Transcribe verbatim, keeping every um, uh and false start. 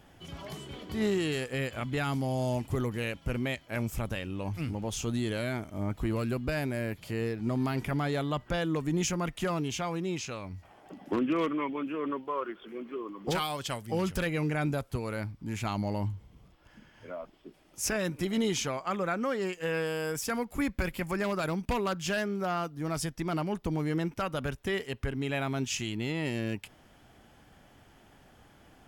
E abbiamo quello che per me è un fratello, mm. lo posso dire, eh? a cui voglio bene, che non manca mai all'appello, Vinicio Marchioni. Ciao Vinicio. Buongiorno, buongiorno Boris, buongiorno. Ciao, ciao Vinicio. Oltre che un grande attore, diciamolo. Grazie. Senti Vinicio, allora noi eh, siamo qui perché vogliamo dare un po' l'agenda di una settimana molto movimentata per te e per Milena Mancini, eh,